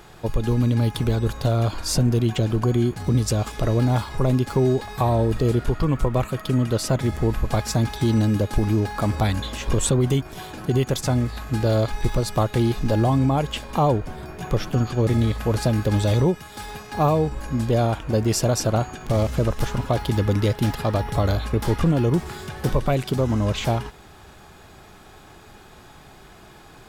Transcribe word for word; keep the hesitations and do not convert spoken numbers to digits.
او په دوه نیمه کې بیا درته سندري جادوګری اونیزه خبرونه وړاندې کوو او د ریپورتونو په برخه کې مو د سر ریپورت په پاکستان کې نن د پولیو کمپاین شروع شوی دی. د دې ترڅنګ د پیپلز پارټي د لانګ مارچ او پښتون ژغورنې غورځنګ د مظاهرو او بیا د دې سره سره په خیبر پښتونخوا کې د بلدیاتي انتخابات په اړه ریپورتونه لرو او په پایل کې به منور شاه